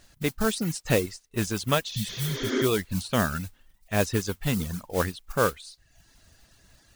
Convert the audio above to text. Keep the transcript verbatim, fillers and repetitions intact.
A person's taste is as much his own peculiar concern as his opinion or his purse.